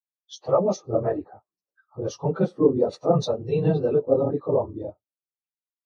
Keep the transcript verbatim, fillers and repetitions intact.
Es troba a Sud-amèrica, a les conques fluvials transandines de l'Equador i Colòmbia.